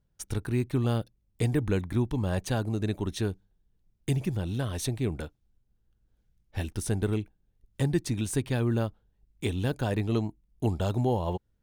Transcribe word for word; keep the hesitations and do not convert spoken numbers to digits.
ശസ്ത്രക്രിയയ്ക്കുള്ള എന്റെ blood group match ആകുന്നതിനെക്കുറിച്ച് എനിക്ക് നല്ല ആശങ്കയുണ്ട്. ഹെൽത്ത് സെന്ററിൽ എന്റെ ചികിത്സയ്ക്കായുള്ള എല്ലാ കാര്യങ്ങളും ഉണ്ടാകുമോ ആവോ?